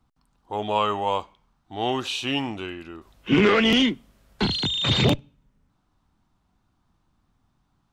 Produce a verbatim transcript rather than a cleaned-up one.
お前はもう死んでいる。何？